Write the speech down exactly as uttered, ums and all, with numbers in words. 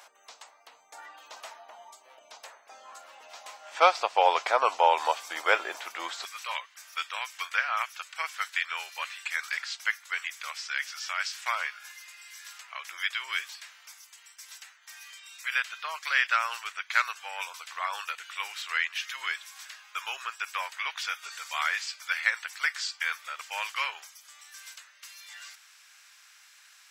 First of all, a cannonball must be well introduced to the dog. The dog will thereafter perfectly know what he can expect when he does the exercise fine. How do we do it? We let the dog lay down with the cannonball on the ground at a close range to it. The moment the dog looks at the device, the handle clicks and let the ball go.